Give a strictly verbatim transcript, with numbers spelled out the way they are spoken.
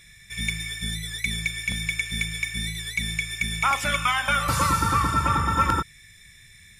As a matter